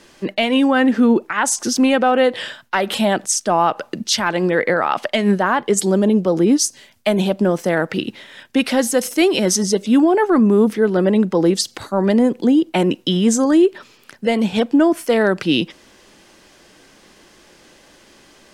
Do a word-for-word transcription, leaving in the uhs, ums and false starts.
And anyone who asks me about it, I can't stop chatting their ear off. And that is limiting beliefs and hypnotherapy. Because the thing is, is if you want to remove your limiting beliefs permanently and easily, then hypnotherapy